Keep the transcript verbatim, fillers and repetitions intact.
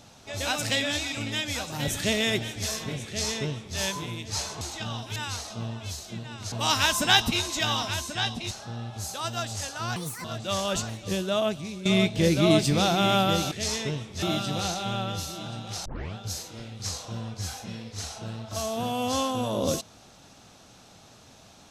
از خیمه بیرون نمیام، از خیمه نمیام، با حسرت اینجا، حسرت داداش الهی، داداش الهی که هیچ وقت هیچ وقت